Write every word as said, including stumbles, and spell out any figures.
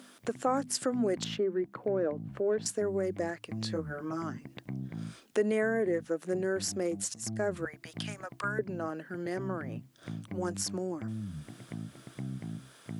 The thoughts from which she recoiled forced their way back into her mind. The narrative of the nursemaid's discovery became a burden on her memory once more.